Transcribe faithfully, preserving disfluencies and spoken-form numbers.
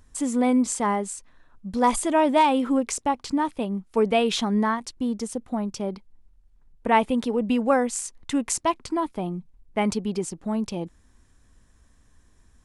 Missus Lynde says, "Blessed are they who expect nothing, for they shall not be disappointed." But I think it would be worse to expect nothing than to be disappointed.